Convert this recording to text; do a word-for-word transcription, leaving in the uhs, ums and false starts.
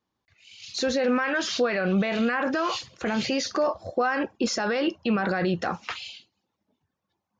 Sus hermanos fueron Bernardo, Francisco, Juan, Isabel y Margarita.